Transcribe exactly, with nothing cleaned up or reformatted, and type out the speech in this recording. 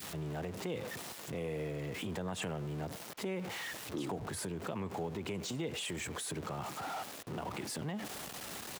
になれて、えー、インターナショナルになって帰国するか向こうで現地で就職するかなわけですよね。